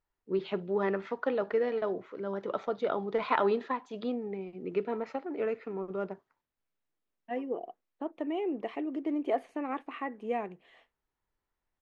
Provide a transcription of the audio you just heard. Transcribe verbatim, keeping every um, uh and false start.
ويحبوها. أنا بافكّر لو كده لو ف لو هتبقى فاضية أو متاحة أو ينفع تيجي ن نجيبها مثلًا، إيه رأيك في الموضوع ده؟ ايوه. طب تمام، ده حلو جدا ان انت اساسا عارفه حد يعني.